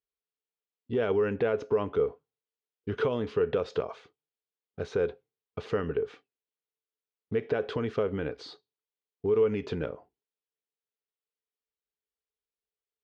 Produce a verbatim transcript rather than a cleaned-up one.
Yeah, we're in Dad's Bronco. You're calling for a dust-off. I said, affirmative. Make that twenty-five minutes. What do I need to know?